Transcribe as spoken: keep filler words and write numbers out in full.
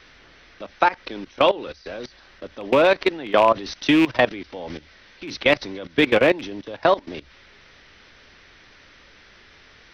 The Fat Controller says that the work in the yard is too heavy for me. He's getting a bigger engine to help me.